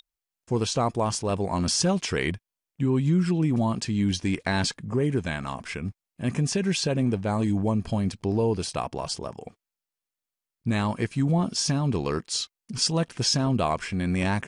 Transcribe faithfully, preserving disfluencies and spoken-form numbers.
For the stop-loss level on a sell trade, you will usually want to use the Ask Greater Than option and consider setting the value one point below the stop-loss level. Now, if you want sound alerts, select the Sound option in the